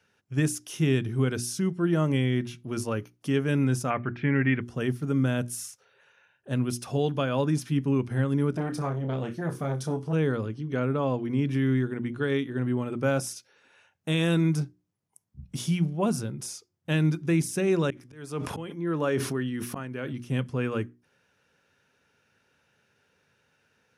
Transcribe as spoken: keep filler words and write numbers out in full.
this kid who at a super young age was like given this opportunity to play for the Mets and was told by all these people who apparently knew what they were talking about, like, you're a five-tool player, like, you got it all. We need you. You're going to be great. You're going to be one of the best. And he wasn't. And they say, like, there's a point in your life where you find out you can't play, like,